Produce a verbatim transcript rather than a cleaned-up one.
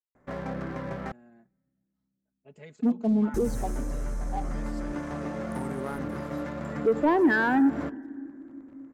Het heeft ook te maken met alle mensen zijn. Di sana